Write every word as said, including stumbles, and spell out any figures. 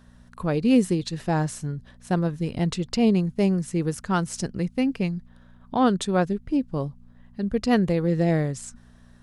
quite easy to fasten some of the entertaining things he was constantly thinking on to other people and pretend they were theirs.